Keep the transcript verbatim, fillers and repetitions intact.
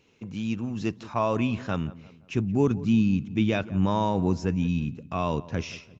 دیروز تاریخم که بردید به یغما و زدید آتش.